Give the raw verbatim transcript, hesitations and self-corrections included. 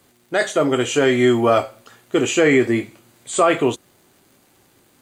Next I'm going to show you uh, going to show you the cycles.